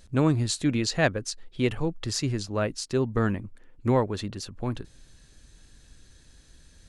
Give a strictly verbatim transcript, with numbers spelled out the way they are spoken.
Knowing his studious habits, he had hoped to see his light still burning, nor was he disappointed.